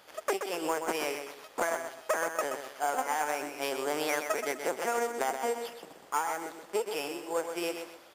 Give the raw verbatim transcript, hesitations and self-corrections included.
Speaking with the express purpose of having a linear predictive coding message, I am speaking with the